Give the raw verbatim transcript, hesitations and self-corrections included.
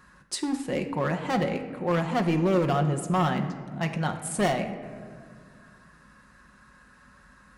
Toothache or a headache or a heavy load on his mind, I cannot say.